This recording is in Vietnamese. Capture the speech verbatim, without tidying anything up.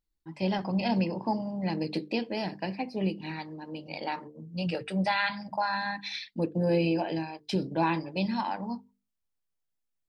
Thế là có nghĩa là mình cũng không làm việc trực tiếp với cả các khách du lịch Hàn, mà mình lại làm như kiểu trung gian qua một người gọi là trưởng đoàn ở bên họ đúng không?